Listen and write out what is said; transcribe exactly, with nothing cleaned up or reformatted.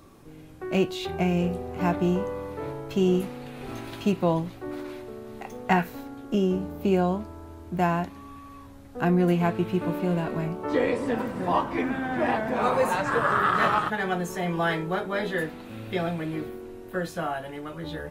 H, A, happy. P, people. F, E, feel that. I'm really happy people feel that way. Jason fucking Beckham. Kind of on the same line. What was your feeling when you first saw it? I mean, what was your...